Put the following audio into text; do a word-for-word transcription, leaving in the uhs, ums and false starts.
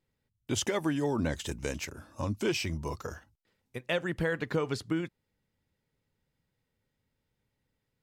Discover your next adventure on Fishing Booker. In every pair of Tecovas boots,